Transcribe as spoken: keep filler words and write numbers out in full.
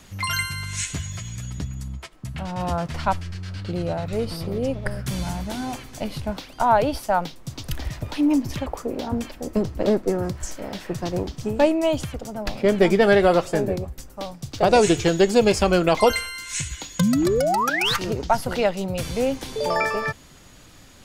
თაფლი არის იქ, მაგრამ ეს რა? აა, ისა. აი მე მეც რა ქვია ამ ეპილაცია, შუბარინგი. აი მე ის სიტყვა დავაყენე. შემდეგი და მე გაგახსენდება. ხო. გადავიდეთ შემდეგზე, მესამე ვნახოთ. პასუხია ღიმილი.